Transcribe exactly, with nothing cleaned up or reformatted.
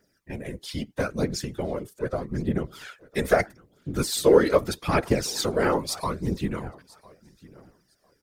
and, and keep that legacy going with Augmentino. In fact, the story of this podcast surrounds Augmentino.